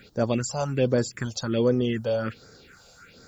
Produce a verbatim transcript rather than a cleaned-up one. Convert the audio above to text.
د افغانستان د بایسکل چلونې د